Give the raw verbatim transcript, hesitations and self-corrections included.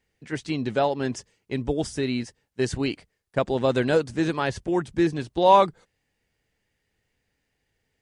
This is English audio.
Interesting developments in both cities this week. A couple of other notes. Visit my sports business blog.